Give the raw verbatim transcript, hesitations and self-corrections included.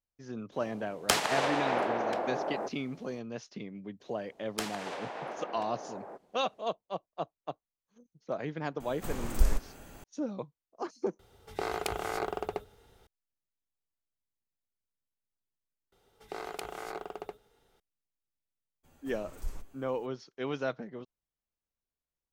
season planned out, right? Every night it was like this get team playing this team. We'd play every night. It's awesome. So I even had the wife in the mix. So yeah, no, it was it was epic. It was